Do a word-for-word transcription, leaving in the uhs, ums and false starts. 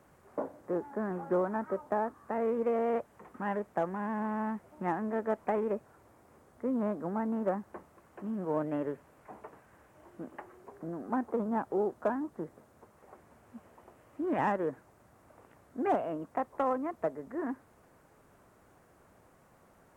でかいどなたたたいれまるたまやんががたいれくねごまにがにごねるまてにゃおかんくにあるめんたとにゃたぐぐ